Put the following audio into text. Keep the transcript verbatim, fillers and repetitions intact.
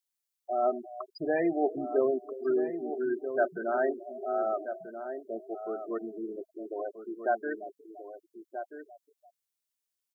Um, today we'll be going through Hebrews chapter nine. Um, chapter nine. Thankful for Jordan reading us through the last two chapters.